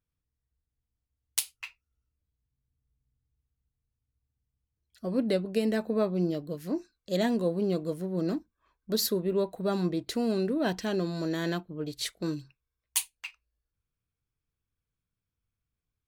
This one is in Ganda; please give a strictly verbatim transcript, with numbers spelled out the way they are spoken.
Obudde bugenda kuba bunnyogovu era ng'obunnyogovu buno busuubirwa okuba mu bitundu ataano mu munaana ku buli kikumi.